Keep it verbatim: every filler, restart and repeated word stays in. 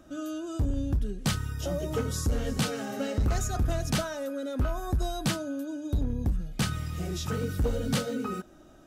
Jumping through stand high. Like as I pass by when I'm on the move. Heading straight for the money.